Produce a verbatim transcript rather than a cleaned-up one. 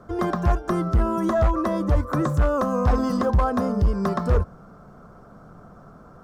Ni torti juu ya uneja Kristo. Alilio bani nyini torti.